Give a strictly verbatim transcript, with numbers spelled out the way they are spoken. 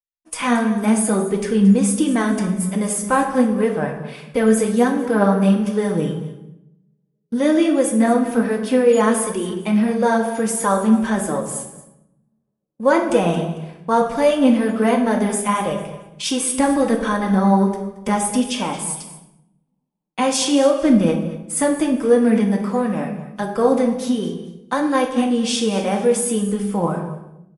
town nestled between misty mountains and a sparkling river, there was a young girl named Lily. Lily was known for her curiosity and her love for solving puzzles. One day, while playing in her grandmother's attic, she stumbled upon an old, dusty chest. As she opened it, something glimmered in the corner, a golden key, unlike any she had ever seen before.